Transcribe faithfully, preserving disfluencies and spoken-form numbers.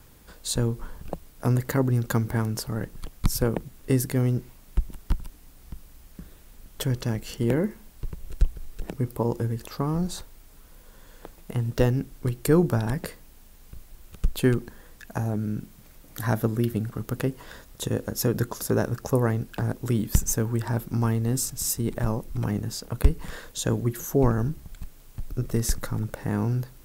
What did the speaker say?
So on the carbonyl compound, sorry, so it's going to attack here, repel electrons, and then we go back to um, have a leaving group, okay? To, uh, so the so that the chlorine uh, leaves. So we have minus Cl minus, okay? So we form this compound